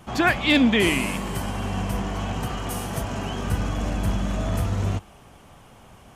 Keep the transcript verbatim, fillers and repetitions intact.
to Indy.